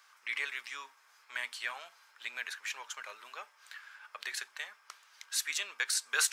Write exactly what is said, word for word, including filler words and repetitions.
Detail review मैं किया हूँ, लिंक मैं डिस्क्रिप्शन बॉक्स में डाल दूँगा, आप देख सकते हैं। Speech in best